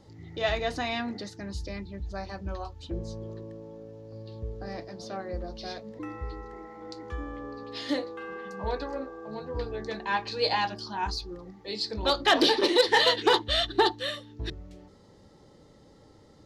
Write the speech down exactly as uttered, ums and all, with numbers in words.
Yeah, I guess I am just gonna stand here because I have no options. I, I'm sorry about that. I wonder when I wonder when they're gonna actually add a classroom. They're just gonna. Oh, God damn it!